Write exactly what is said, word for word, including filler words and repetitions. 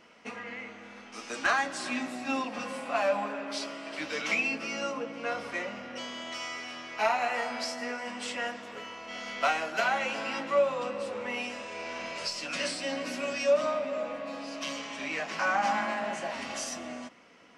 But the nights you filled with fireworks, do they leave you with nothing? I am still enchanted by a light you brought to me. Just to listen through your ears, through your eyes I can see.